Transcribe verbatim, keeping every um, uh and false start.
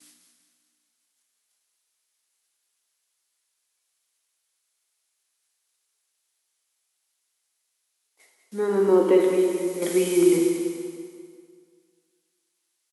No, no, no, terrible, terrible.